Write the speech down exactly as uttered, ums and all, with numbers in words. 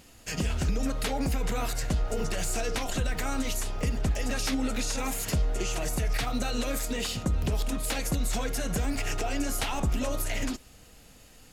Ja, nur mit Drogen verbracht und deshalb auch leider gar nichts in, in der Schule geschafft. Ich weiß, der Kram da läuft nicht, doch du zeigst uns heute dank deines Uploads endlich.